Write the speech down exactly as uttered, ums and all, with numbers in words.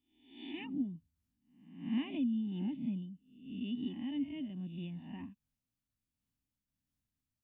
malami masani yake karantar da mabiyansa.